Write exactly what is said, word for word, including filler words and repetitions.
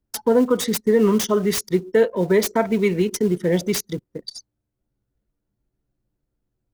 poden consistir en un sol districte o bé estar dividits en diferents districtes.